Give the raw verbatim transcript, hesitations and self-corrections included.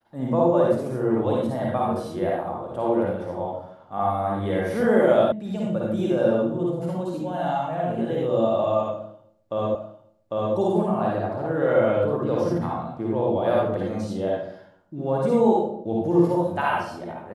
你包括就是我以前也办过企业啊，我招人的时候啊，也是，毕竟本地的不同生活习惯呀，还有你的这个呃呃沟通上来讲，它是都是比较顺畅的。比如说我要是北京企业，我就我不是说很大的企业啊，